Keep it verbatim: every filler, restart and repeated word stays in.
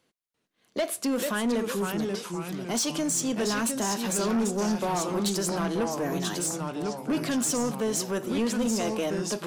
Let's do a Let's final, do improvement. final improvement. As you can see, the As last staff has only one bar, which does not look very nice. We can solve this with using again the